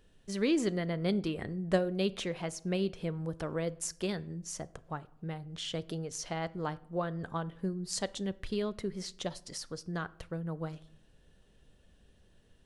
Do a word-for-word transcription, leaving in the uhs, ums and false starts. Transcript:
"His reason in an Indian, though nature has made him with a red skin," said the white man, shaking his head like one on whom such an appeal to his justice was not thrown away.